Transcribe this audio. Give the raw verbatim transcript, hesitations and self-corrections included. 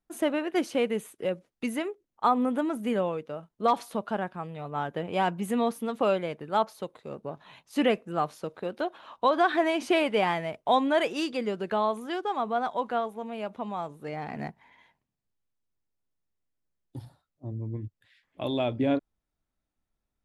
sebebi de şeydi, e, bizim anladığımız dil oydu. Laf sokarak anlıyorlardı. Yani bizim o sınıf öyleydi. Laf sokuyordu. Sürekli laf sokuyordu. O da hani şeydi yani. Onlara iyi geliyordu, gazlıyordu ama bana o gazlama yapamazdı yani. Anladım. Allah bir